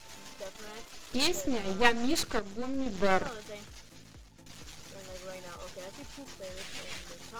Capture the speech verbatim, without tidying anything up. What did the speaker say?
Песня «Я Мишка Гумми Бер».